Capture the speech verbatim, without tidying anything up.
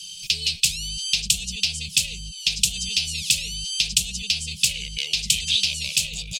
As bandidas sem freio, as bandidas sem freio, as bandidas sem freio, as bandidas sem freio.